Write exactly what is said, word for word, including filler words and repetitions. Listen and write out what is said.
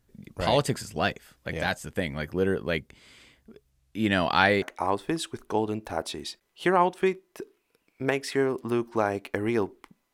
right. politics is life. Like yeah. that's the thing. Like literally, like you know, I outfits with golden touches. Her outfit makes her look like a real